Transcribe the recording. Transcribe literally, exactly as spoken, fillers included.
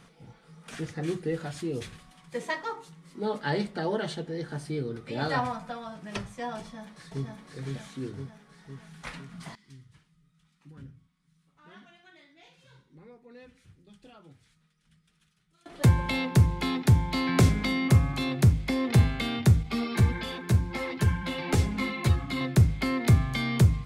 Esa luz te deja ciego. ¿Te saco? No, a esta hora ya te deja ciego. Lo que hagas. Estamos, estamos demasiado ya. Sí, ya, es ya, ciego. Ya. Sí, sí. Bueno. ¿Ahora ponemos en el medio? Vamos a poner dos trapos.